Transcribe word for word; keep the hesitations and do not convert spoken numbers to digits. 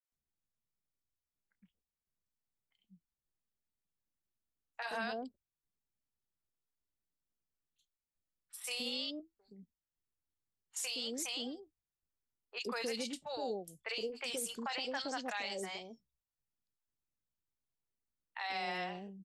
Aham. Aham. Sim, Sim, sim, sim, sim. sim. E E coisa de, coisa de, tipo, tipo, trinta e trinta e cinco, cinco quarenta quarenta anos anos atrás, atrás, né? né? É, É.